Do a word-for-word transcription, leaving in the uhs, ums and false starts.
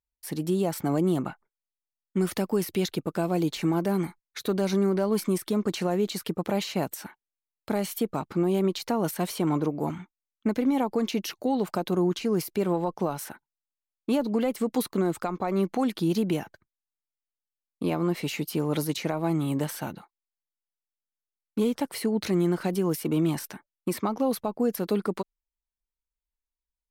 среди ясного неба. Мы в такой спешке паковали чемоданы, что даже не удалось ни с кем по-человечески попрощаться. Прости, пап, но я мечтала совсем о другом. Например, окончить школу, в которой училась с первого класса, и отгулять выпускную в компании Польки и ребят. Я вновь ощутила разочарование и досаду. Я и так все утро не находила себе места и смогла успокоиться только после